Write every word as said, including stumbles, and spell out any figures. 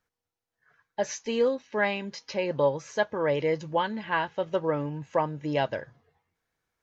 A steel-framed table separated one half of the room from the other.